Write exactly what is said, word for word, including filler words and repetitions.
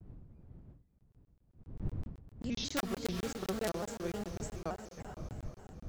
Еще бы ты не исправляла своих недостатков.